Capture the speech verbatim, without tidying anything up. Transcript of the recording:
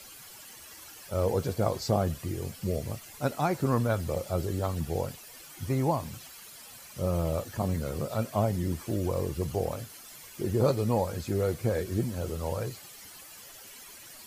uh, or just outside Deal, warmer. And I can remember as a young boy, V ones uh, coming over, and I knew full well as a boy, if you heard the noise, you're okay. If you didn't hear the noise,